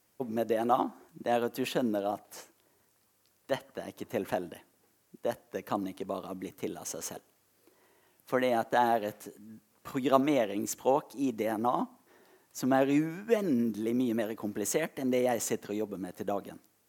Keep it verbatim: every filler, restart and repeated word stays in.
med D N A, det er at du skjønner at dette er ikke tilfeldig. Dette kan ikke bare ha blitt til av seg selv. Fordi at det er et programmeringsspråk i D N A som er uendelig mye mer komplisert enn det jeg sitter og jobber med til dagen.